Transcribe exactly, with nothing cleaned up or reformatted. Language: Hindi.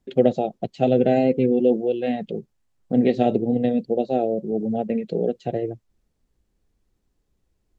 थोड़ा सा अच्छा लग रहा है कि वो लोग बोल रहे हैं, तो उनके साथ घूमने में थोड़ा सा और वो घुमा देंगे तो और अच्छा रहेगा।